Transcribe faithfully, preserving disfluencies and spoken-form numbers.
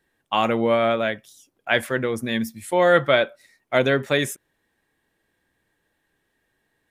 Ottawa, like I've heard those names before, but are there places